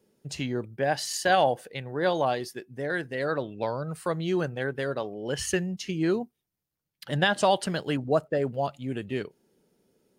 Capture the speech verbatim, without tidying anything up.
to your best self and realize that they're there to learn from you and they're there to listen to you. And that's ultimately what they want you to do.